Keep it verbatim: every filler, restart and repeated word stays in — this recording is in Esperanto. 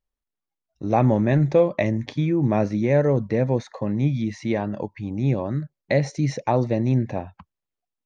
La momento, en kiu Maziero devos konigi sian opinion, estis alveninta.